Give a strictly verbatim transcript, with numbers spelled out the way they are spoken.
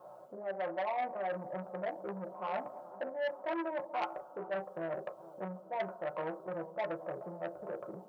He has a wall garden implement in his house, and he is stumbling up the backyard in semicircles with a devastating rapidity.